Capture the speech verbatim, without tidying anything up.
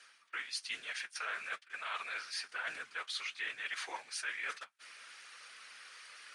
провести неофициальное пленарное заседание для обсуждения реформы Совета.